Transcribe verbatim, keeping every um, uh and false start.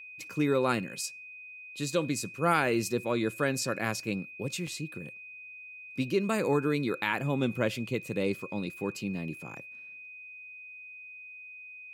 clear aligners. Just don't be surprised if all your friends start asking, what's your secret? Begin by ordering your at-home impression kit today for only fourteen ninety-five dollars.